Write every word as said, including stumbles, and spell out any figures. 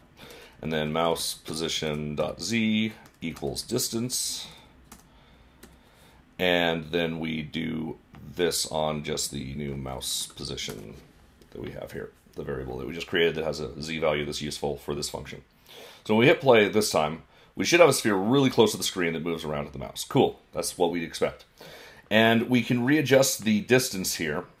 And then mouse position dot z equals distance. And then we do this on just the new mouse position that we have here, the variable that we just created that has a z value that's useful for this function. So when we hit play this time, we should have a sphere really close to the screen that moves around to the mouse. Cool, that's what we'd expect. And we can readjust the distance here